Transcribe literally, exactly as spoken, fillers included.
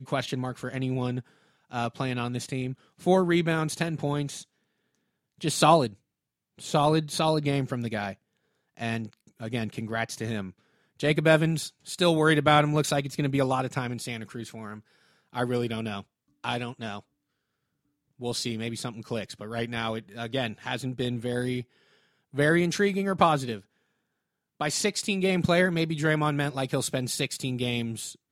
question mark for anyone uh, playing on this team. Four rebounds, ten points. Just solid. Solid, solid game from the guy. And, again, congrats to him. Jacob Evans, still worried about him. Looks like it's going to be a lot of time in Santa Cruz for him. I really don't know. I don't know. We'll see. Maybe something clicks. But right now, it, again, hasn't been very, very intriguing or positive. By sixteen-game player, maybe Draymond meant like he'll spend sixteen games